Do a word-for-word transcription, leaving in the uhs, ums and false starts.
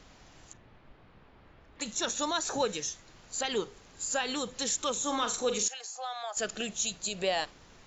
Ты что, с ума сходишь? Салют, салют, ты что, с ума сходишь или сломался? Отключить тебя?